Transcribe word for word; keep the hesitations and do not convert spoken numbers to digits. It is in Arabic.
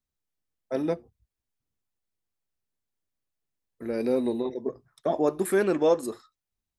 الله. لا اله الا الله. طب آه، ودوه فين البرزخ؟